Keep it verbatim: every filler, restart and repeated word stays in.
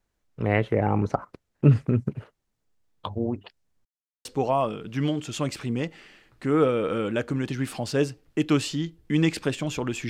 ماشي يا عم، صح. اخوي. Diaspora euh, du monde se sont exprimés que euh, la communauté juive française est aussi une expression sur le sujet.